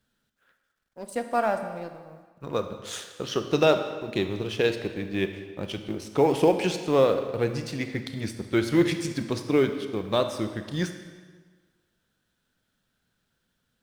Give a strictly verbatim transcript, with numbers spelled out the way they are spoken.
У всех по-разному, я думаю. Ну ладно, хорошо. Тогда, окей, возвращаясь к этой идее, значит, сообщество родителей хоккеистов. То есть вы хотите построить что, нацию хоккеистов?